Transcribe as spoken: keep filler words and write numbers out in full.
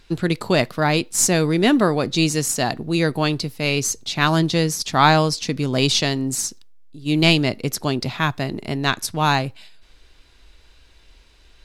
pretty quick, right? So remember what Jesus said. We are going to face challenges, trials, tribulations, you name it, it's going to happen. And that's why